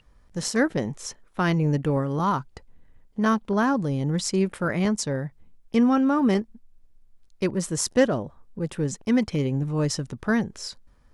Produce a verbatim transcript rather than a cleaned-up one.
The servants, finding the door locked, knocked loudly and received for answer, "In one moment." It was the spittle, which was imitating the voice of the prince.